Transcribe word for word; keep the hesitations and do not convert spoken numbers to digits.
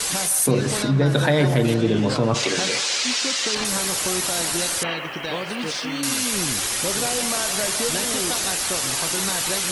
そうです。意外と早いタイミングでもうそうなってるんで。